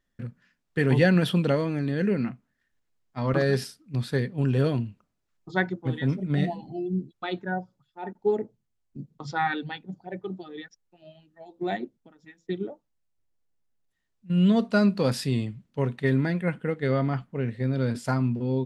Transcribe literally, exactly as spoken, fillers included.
pero O, ya no es un dragón en el nivel uno. o Ahora sea, es, no sé, un león. o sea que Me, podría com- ser como me- un Minecraft hardcore. O sea, el Minecraft hardcore podría ser como un roguelike, por así decirlo. no tanto así, porque el Minecraft creo que va más por el género de sandbox